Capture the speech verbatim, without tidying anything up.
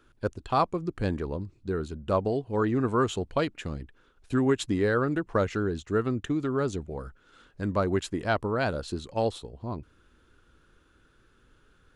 At the top of the pendulum, there is a double or universal pipe joint through which the air under pressure is driven to the reservoir, and by which the apparatus is also hung.